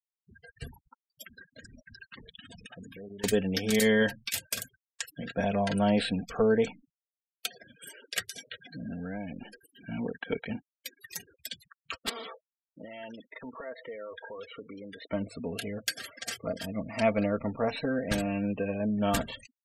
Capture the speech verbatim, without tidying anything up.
A little bit in here. Make that all nice and pretty. Alright, now we're cooking. And compressed air, of course, would be indispensable here. But I don't have an air compressor, and uh, I'm not